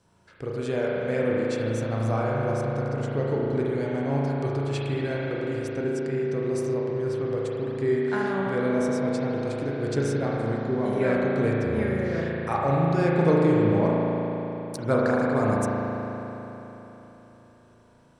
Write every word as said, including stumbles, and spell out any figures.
Protože my rodiče se navzájem vlastně tak trošku jako uklidňujeme, no tak byl to těžký den, dobrý, hysterický, tohle jste zapomněl své bačkurky, vylila se svačina do tašky, tak večer si dám dvojku a bude jako klid. Jo. Jo, jo. A on to je jako velký humor, velká taková nac.